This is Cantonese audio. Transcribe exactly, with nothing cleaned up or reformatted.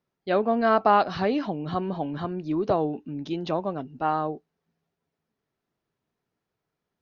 有個亞伯喺紅磡紅磡繞道唔見左個銀包